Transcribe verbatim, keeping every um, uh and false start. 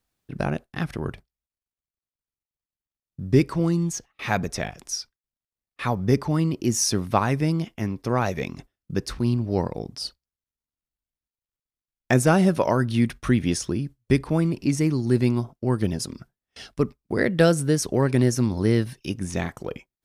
about it afterward. Bitcoin's habitats. How Bitcoin is surviving and thriving between worlds. As I have argued previously, Bitcoin is a living organism. But where does this organism live exactly?